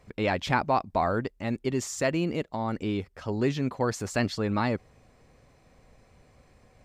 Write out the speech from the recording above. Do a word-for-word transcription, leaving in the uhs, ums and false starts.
A I chatbot Bard, and it is setting it on a collision course, essentially, in my opinion.